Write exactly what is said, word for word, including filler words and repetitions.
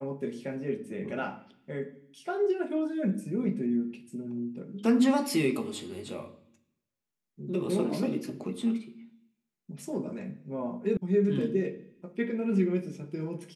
持ってる機関銃より強いから、えー、機関銃は標準より強いという結論に至る。機関銃は強いかもしれないじゃあ。でもそれは別にこいつじゃなくていい。そうだね。まあ、歩兵部隊ではっぴゃくななじゅうごメートル射程を持つ機